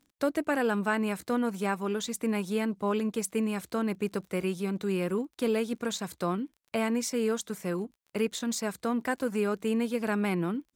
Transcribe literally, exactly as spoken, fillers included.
τότε παραλαμβάνει αυτόν ο διάβολος εις την Αγίαν Πόλην και στείνει αυτόν επί το πτερίγιον του ιερού και λέγει προς αυτόν: «Εάν είσαι Υιός του Θεού, ρίψον σε αυτόν κάτω, διότι είναι γεγραμμένον,